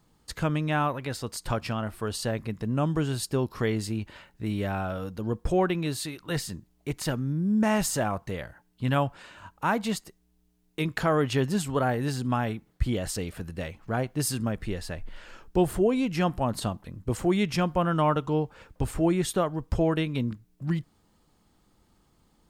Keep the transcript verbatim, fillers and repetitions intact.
coming out. I guess let's touch on it for a second. The numbers are still crazy. The uh, the reporting is, listen, it's a mess out there. You know, I just encourage you. This is what I. This is my P S A for the day, right? This is my P S A. Before you jump on something, before you jump on an article, before you start reporting and re-